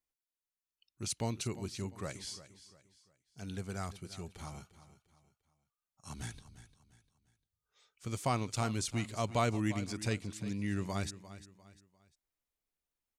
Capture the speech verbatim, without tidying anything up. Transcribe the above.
Respond to it with your grace and live it out with your power. Amen. For the final time this week, our Bible readings are taken from the New Revised